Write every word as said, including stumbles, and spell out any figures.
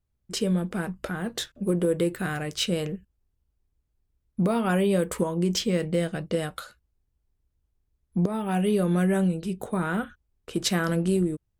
tye mapatpat gudode karacel. Bok aryo twokgi tye adek adek. Bok aryo ma rangigi kwar kicanogi i wi